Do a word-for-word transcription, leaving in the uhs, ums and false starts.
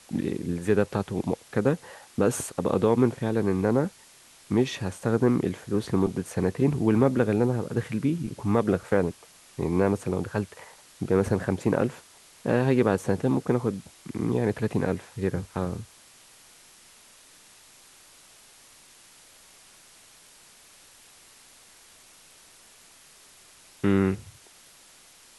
الزيادة بتاعته مؤكدة، بس ابقى ضامن فعلا ان انا مش هستخدم الفلوس لمدة سنتين، والمبلغ اللي انا هبقى داخل بيه يكون مبلغ فعلا. يعني انا مثلا لو دخلت بمثلا خمسين الف، آه، هاجي بعد سنتين ممكن اخد يعني تلاتين الف كده. ف مم.